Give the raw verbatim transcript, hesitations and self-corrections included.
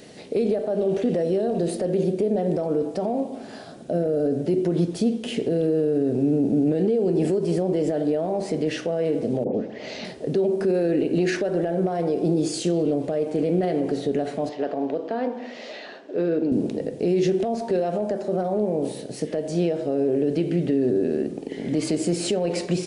Et il n'y a pas non plus d'ailleurs de stabilité même dans le temps euh, des politiques euh, menées au niveau, disons, des alliances et des choix. Et des, bon, donc euh, les choix de l'Allemagne initiaux n'ont pas été les mêmes que ceux de la France et de la Grande-Bretagne. Euh, et je pense qu'avant quatre-vingt-onze, c'est-à-dire euh, le début de, des sécessions explicites,